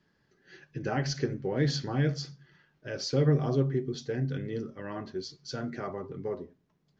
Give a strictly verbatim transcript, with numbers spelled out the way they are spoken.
A darkskinned boy smiles as several other people stand and kneel around his sandcovered body.